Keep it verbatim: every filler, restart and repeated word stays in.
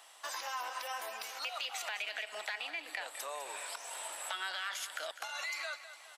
May tips pa, di ka kalip mong taninan ka. Pangagas ka.